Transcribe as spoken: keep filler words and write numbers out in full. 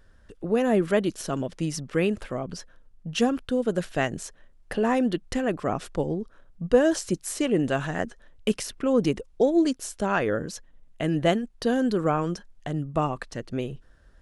When I read it, some of these brain throbs, jumped over the fence, climbed the telegraph pole, burst its cylinder head, exploded all its tires, and then turned around and barked at me.